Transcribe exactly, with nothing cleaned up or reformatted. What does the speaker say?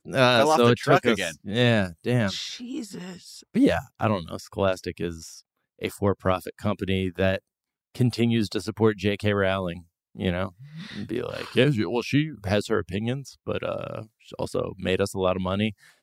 Uh, Fell off so the truck us, again. Yeah, damn. Jesus. But yeah, I don't know. Scholastic is a for-profit company that continues to support J K Rowling, you know, and be like, yeah, well, she has her opinions, but uh, she also made us a lot of money.